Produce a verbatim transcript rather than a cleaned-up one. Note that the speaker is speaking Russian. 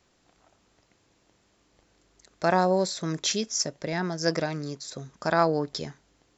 паровоз умчится прямо за границу караоке